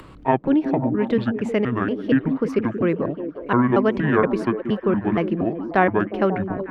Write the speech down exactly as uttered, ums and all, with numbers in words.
আপুনি সকলোতে শিকিছেনে নাই সেইটো সূচীত কৰিব আৰু লগতে ইয়াৰ পিছত কি কৰিব লাগিব তাৰ ব্যাখ্যাও দিব